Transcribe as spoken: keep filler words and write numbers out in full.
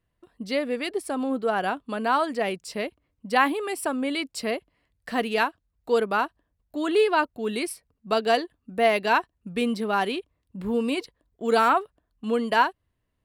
जे विविध समूह द्वारा मनाओल जाइत छै जाहिमे सम्मिलित छै खरिया, कोरबा, कुली वा कुलिस, बगल, बैगा, बिंझवारी, भूमिज, उराँव, मुंडा।